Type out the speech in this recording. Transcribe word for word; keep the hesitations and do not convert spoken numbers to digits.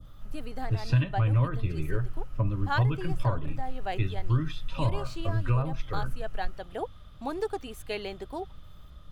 The Senate Minority Leader from the Republican Party is Bruce Tarr of Gloucester. ముందుకు తీసుకెళ్లేందుకు